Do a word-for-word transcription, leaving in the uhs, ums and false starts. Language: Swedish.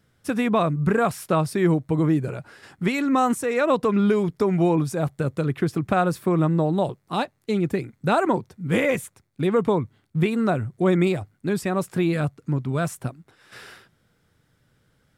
Så det är ju bara brösta sig ihop och gå vidare. Vill man säga något om Luton Wolves ett ett eller Crystal Palace Fulham noll noll? Nej, ingenting. Däremot, visst, Liverpool vinner och är med. Nu senast tre ett mot West Ham.